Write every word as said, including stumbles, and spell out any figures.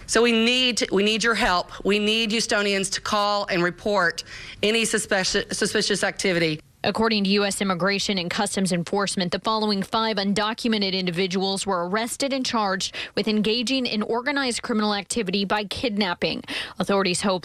So we need we need your help. We need Houstonians to call and report any suspicious suspicious activity. According to U S Immigration and Customs Enforcement, the following five undocumented individuals were arrested and charged with engaging in organized criminal activity by kidnapping. Authorities hope